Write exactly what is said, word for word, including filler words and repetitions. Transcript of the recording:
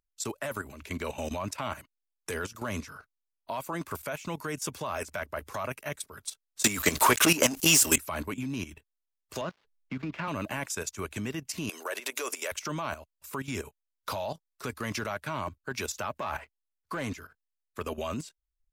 so everyone can go home on time. There's Grainger, offering professional-grade supplies backed by product experts so you can quickly and easily find what you need. Plus, you can count on access to a committed team ready to go the extra mile for you. Call, click Grainger dot com, or just stop by. Grainger, for the ones